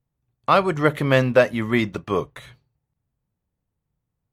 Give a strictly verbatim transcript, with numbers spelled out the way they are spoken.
I would recommend that you read the book.